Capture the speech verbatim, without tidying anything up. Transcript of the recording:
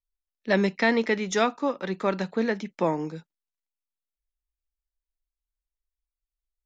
La meccanica di gioco ricorda quella di Pong.